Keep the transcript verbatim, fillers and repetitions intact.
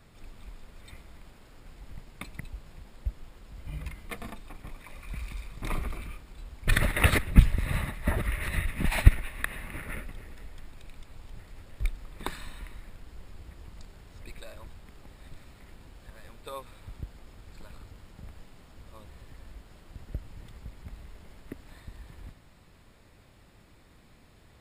מספיק להיום. היה יום טוב. הצלח. מאוד.